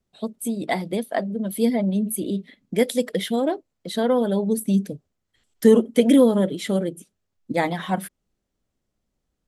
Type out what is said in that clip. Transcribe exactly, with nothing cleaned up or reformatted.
حطي اهداف قد ما فيها ان انت ايه، جاتلك اشاره، اشاره ولو بسيطه، تر- تجري ورا الاشاره دي. يعني حرف.